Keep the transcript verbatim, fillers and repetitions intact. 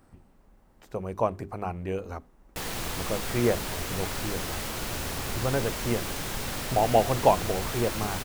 สมัยก่อนติดพนันเยอะครับแล้วก็เครียดเป็นโรคเครียดคิดว่าน่าจะเครียดหมอหมอคนก่อนบอกเครียดมาก